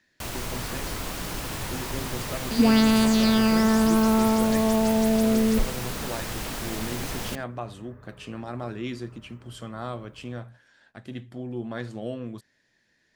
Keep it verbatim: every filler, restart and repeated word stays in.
Entonces, eu gostava de você tinha a bazuca, tinha uma arma laser que te impulsionava, tinha aquele pulo mais longo.